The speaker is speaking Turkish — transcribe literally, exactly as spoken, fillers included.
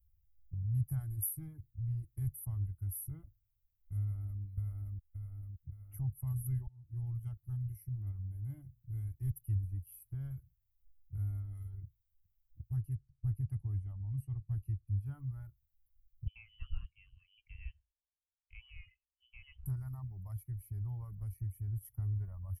Bir tanesi bir et fabrikası. Ee, e, e, çok fazla yo yoğuracaklarını düşünmüyorum beni. Ee, et gelecek işte. Ee, paket pakete koyacağım onu. Sonra paketleyeceğim ve söylenen bu. Başka bir şey de olabilir. Başka bir şey de çıkabilir. Yani başka